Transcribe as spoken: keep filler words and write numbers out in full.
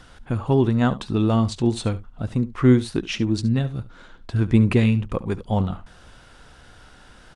Her holding out to the last also, I think, proves that she was never to have been gained but with honour.